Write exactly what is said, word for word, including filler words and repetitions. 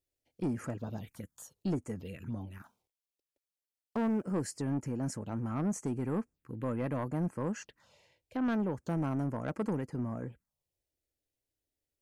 I själva verket lite väl många. Om hustrun till en sådan man stiger upp och börjar dagen först kan man låta mannen vara på dåligt humör.